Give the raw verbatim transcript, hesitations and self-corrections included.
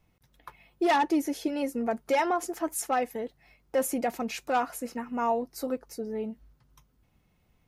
Ja, diese Chinesin war dermaßen verzweifelt, dass sie davon sprach, sich nach Mao zurückzusehen.